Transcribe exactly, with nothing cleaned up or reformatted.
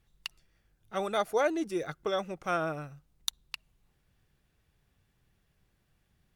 Ahunafo ani gye akplɛ ho paa.